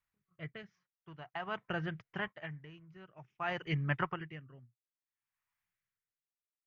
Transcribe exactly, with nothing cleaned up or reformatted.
It is to the ever-present threat and danger of fire in metropolitan Rome.